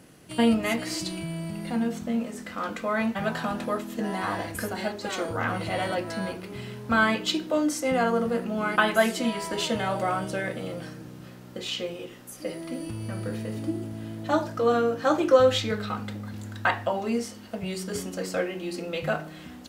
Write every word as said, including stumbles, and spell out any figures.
My next kind of thing is contouring. I'm a contour fanatic because I have such a round head. I like to make my cheekbones stand out a little bit more. I like to use the Chanel bronzer in the shade fifty, number fifty. Health Glow, Healthy Glow Sheer Contour. I always have used this since I started using makeup.